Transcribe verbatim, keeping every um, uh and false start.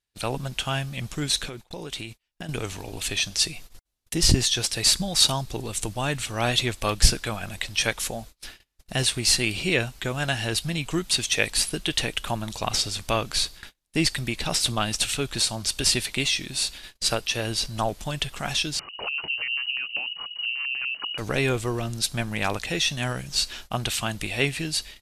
development time, improves code quality, and overall efficiency. This is just a small sample of the wide variety of bugs that Goanna can check for. As we see here, Goanna has many groups of checks that detect common classes of bugs. These can be customized to focus on specific issues, such as null pointer crashes, array overruns, memory allocation errors, undefined behaviors,